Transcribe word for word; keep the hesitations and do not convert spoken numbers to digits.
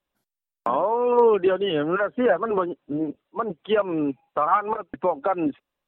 โอ้เดี๋ยวนี้รัสเซียมันบ่มันเกี่ยมทหารมาป้องกัน